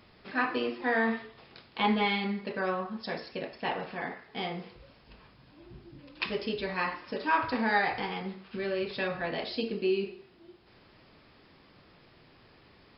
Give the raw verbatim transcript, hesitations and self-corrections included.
copies her, and then the girl starts to get upset with her, and the teacher has to talk to her and really show her that she can be